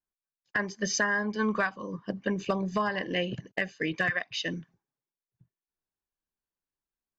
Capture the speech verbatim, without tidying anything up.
and the sand and gravel had been flung violently in every direction.